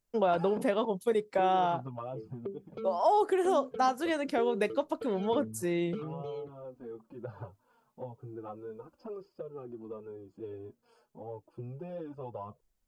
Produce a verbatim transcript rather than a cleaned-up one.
거야. 너무 배가 고프니까. 맞아, 맞아. 어, 그래서 나중에는 결국 내 것밖에 못 먹었지. 와, 되게 웃기다. 어, 근데 나는 학창 시절이라기보다는 이제 어, 군대에서 나